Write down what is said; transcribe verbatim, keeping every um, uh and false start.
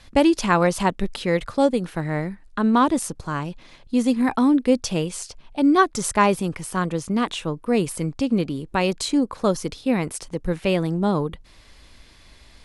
Betty Towers had procured clothing for her, a modest supply, using her own good taste and not disguising Cassandra's natural grace and dignity by a too close adherence to the prevailing mode.